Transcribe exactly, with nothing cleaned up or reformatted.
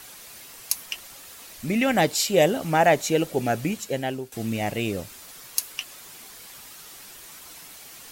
Milion achiel mar achiel kuom abich en alufu mia ariyo.